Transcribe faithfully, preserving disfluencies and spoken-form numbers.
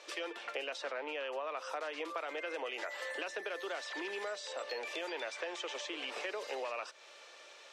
en la serranía de Guadalajara y en Parameras de Molina. Las temperaturas mínimas, atención, en ascenso, eso sí, ligero en Guadalajara.